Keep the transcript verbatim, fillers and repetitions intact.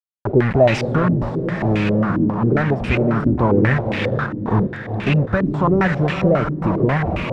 complesso, un grande sperimentatore, un personaggio eclettico